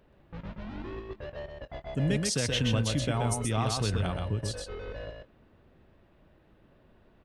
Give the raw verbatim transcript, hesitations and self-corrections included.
The mix section lets you balance the oscillator outputs.